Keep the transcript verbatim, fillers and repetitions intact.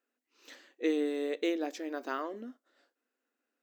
e, e la Chinatown.